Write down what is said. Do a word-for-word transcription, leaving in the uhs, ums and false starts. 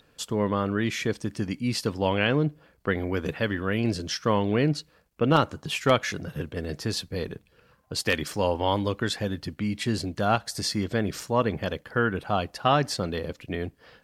Storm Henri shifted to the east of Long Island, bringing with it heavy rains and strong winds, but not the destruction that had been anticipated. A steady flow of onlookers headed to beaches and docks to see if any flooding had occurred at high tide Sunday afternoon,